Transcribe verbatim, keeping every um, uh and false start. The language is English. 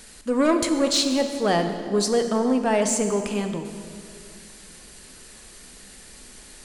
The room to which she had fled was lit only by a single candle.